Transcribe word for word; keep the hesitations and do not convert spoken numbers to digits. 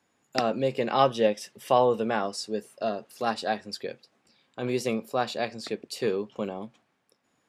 uh, make an object follow the mouse with uh, Flash ActionScript. I'm using Flash ActionScript two point oh.